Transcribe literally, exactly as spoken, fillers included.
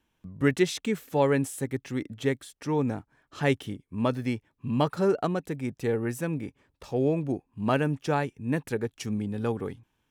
ꯕ꯭ꯔꯤꯇꯤꯁꯀꯤ foreign secretary ꯖꯦꯛ Straw ꯍꯥꯏꯈꯤ ꯃꯗꯨꯗꯤ ꯃꯈꯜ ꯑꯃꯠꯇꯒꯤ ꯇꯦꯔꯣꯔꯤꯖꯝꯒꯤ ꯊꯧꯑꯣꯡꯕꯨ ꯃꯔꯝ ꯆꯥꯏ ꯅꯠꯇ꯭ꯔꯒ ꯆꯨꯝꯃꯤꯅ ꯂꯧꯔꯣꯏ꯫